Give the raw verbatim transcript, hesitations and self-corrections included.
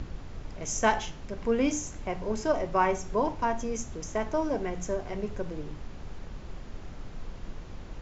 As such, the police have also advised both parties to settle the matter amicably.